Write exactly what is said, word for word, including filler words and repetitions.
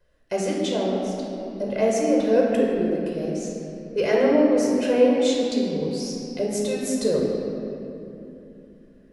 As it chanced, and as he had hoped would be the case, the animal was a trained shooting horse, and stood still.